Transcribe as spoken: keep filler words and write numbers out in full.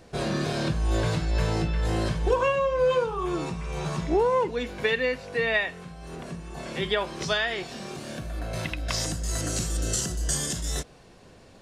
Woohoo! Woo! We finished it! In your face!